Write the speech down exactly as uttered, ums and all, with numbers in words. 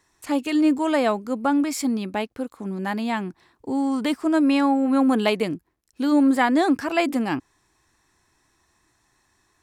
साइकेलनि गलायाव गोबां बेसेननि बाइकफोरखौ नुनानै आं उदैखौनो मेव मेव मोनलायदों, लोमजानो ओंखारलायदों आं।